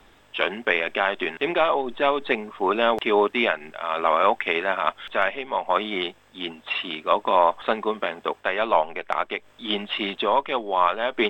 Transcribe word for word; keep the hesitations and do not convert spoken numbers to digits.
準備嘅階段。點解澳洲政府咧叫啲人啊留喺屋企咧嚇？就係希望可以延遲嗰個新冠病毒第一浪嘅打擊。延遲咗嘅話咧，變